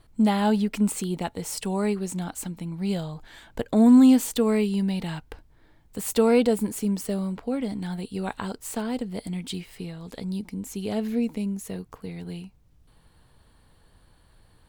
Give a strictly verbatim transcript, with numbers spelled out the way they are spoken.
Now you can see that this story was not something real, but only a story you made up. The story doesn't seem so important now that you are outside of the energy field and you can see everything so clearly.